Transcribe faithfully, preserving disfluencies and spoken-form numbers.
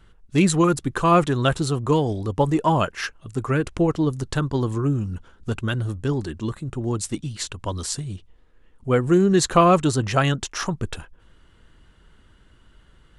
These words be carved in letters of gold upon the arch of the great portal of the temple of Rune that men have builded looking towards the east upon the sea, where Rune is carved as a giant trumpeter.